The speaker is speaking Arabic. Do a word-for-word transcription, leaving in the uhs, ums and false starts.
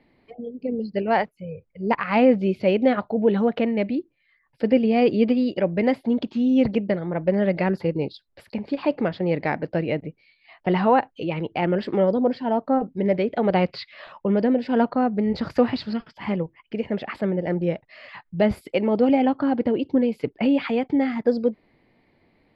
يمكن مش دلوقتي، لا عادي. سيدنا يعقوب اللي هو كان نبي، فضل ي- يدعي ربنا سنين كتير جدا عم ربنا رجع له سيدنا يوسف، بس كان في حكمة عشان يرجع بالطريقة دي. فلا هو يعني ملوش الموضوع ملوش علاقة بان دعيت او ما دعيتش، والموضوع ملوش علاقة بان شخص وحش وشخص حلو، اكيد احنا مش احسن من الانبياء. بس الموضوع له علاقة بتوقيت مناسب، هي حياتنا هتظبط